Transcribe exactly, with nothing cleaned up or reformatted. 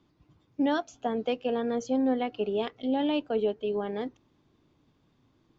No obstante que la nación no la quería, Lola y Coyote Iguana